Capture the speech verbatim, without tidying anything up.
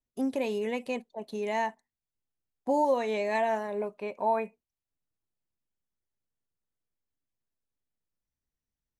Increíble que Shakira pudo llegar a lo que hoy.